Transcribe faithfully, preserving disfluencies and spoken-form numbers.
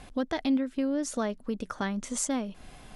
What the interview was like, we declined to say.